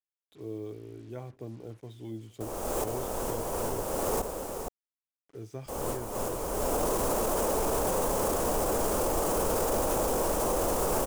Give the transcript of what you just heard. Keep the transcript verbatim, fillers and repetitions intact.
Äh, ja, hat dann einfach so ihn sozusagen rausgebracht, äh, Sachen, die er vielleicht